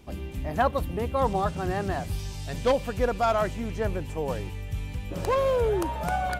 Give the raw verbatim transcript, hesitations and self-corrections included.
and help us make our mark on M S. And don't forget about our huge inventory. Woo!